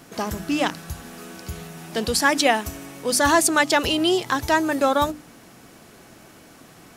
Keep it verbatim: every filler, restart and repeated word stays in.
juta rupiah. Tentu saja, usaha semacam ini akan mendorong